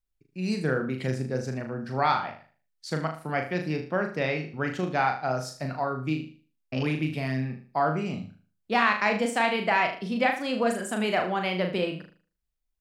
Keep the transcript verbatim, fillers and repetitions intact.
either because it doesn't ever dry. So my, for my fiftieth birthday, Rachel got us an R V. We began RVing. Yeah, I decided that he definitely wasn't somebody that wanted a big